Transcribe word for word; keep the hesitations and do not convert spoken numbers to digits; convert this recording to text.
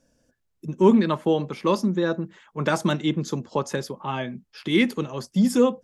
in irgendeiner Form beschlossen werden und dass man eben zum Prozessualen steht. Und aus dieser